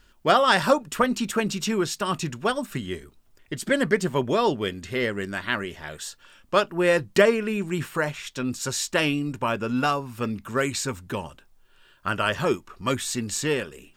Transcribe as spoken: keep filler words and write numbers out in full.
Well, I hope twenty twenty-two has started well for you. It's been a bit of a whirlwind here in the Harry house, but we're daily refreshed and sustained by the love and grace of God, and I hope most sincerely